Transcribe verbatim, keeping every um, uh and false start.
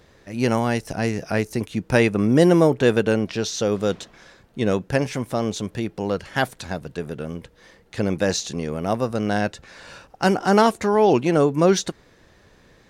You know, I, I, I think you pay the minimal dividend just so that, you know, pension funds and people that have to have a dividend can invest in you. And other than that, and, and after all, you know, most